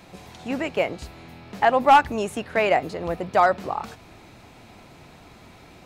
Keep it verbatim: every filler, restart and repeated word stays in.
Cubic inch Edelbrock Misi crate engine with a dart block.